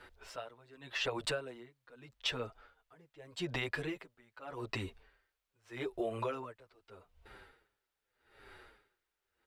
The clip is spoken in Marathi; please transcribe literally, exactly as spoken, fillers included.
सार्वजनिक शौचालये गलिच्छ आणि त्यांची देखरेख बेकार होती, जे ओंगळ वाटत होतं.